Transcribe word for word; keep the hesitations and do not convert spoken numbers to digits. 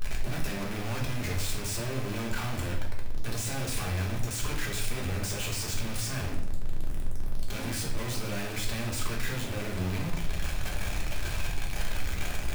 Nothing would be more dangerous to the soul of a young convert than to satisfy him with the Scriptures favoring such a system of sin. Don't you suppose that I understand the Scriptures better than you?